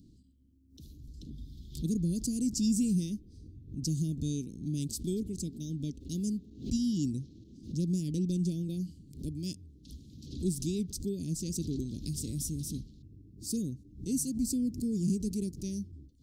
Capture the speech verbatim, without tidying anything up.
अगर बहुत सारी चीज़ें हैं जहाँ पर मैं एक्सप्लोर कर सकता हूँ, बट अमन तीन जब मैं एडल्ट बन जाऊँगा तब मैं उस गेट्स को ऐसे ऐसे तोड़ूंगा, ऐसे ऐसे ऐसे। सो so, इस एपिसोड को यहीं तक ही रखते हैं।